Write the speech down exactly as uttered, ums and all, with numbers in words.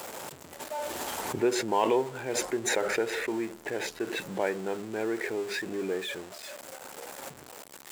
This model has been successfully tested by numerical simulations.